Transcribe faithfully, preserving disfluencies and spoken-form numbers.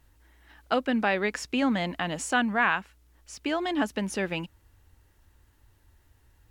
Opened by Rick Spielman and his son Raph, Spielman has been serving